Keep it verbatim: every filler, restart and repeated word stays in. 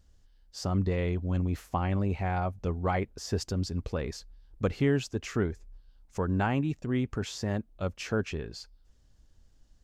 someday when we finally have the right systems in place. But here's the truth. For ninety-three percent of churches,